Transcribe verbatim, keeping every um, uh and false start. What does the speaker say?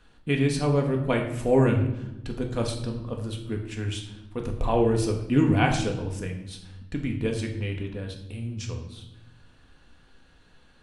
It is, however, quite foreign to the custom of the Scriptures for the powers of irrational things to be designated as angels.